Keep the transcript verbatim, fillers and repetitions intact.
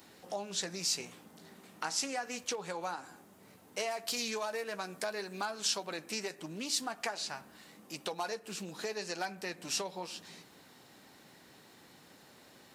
once dice: así ha dicho Jehová, he aquí yo haré levantar el mal sobre ti de tu misma casa, y tomaré tus mujeres delante de tus ojos,